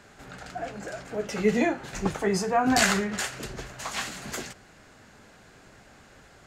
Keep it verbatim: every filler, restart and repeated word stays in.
And uh, what do you do? You freeze it down there, dude.